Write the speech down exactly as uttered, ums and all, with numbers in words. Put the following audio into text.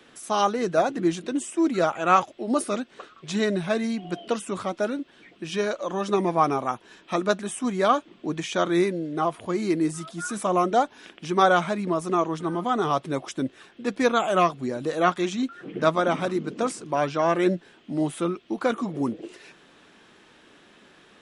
salê da dibêjitin Sûriya, Iraq û Misr cihên herî bi tirs û xeterin ji rojnamevanan re. Helbet li Sûriya û di şerreyên navxweyî nêzîkî sê salan de jimara herî mezina rojnamevanan hatine kuştin. Di pêr re Iraq bûye. Li Iraqê jî devera herî bi tirs bajarên Mosul û Kerkûk bûn.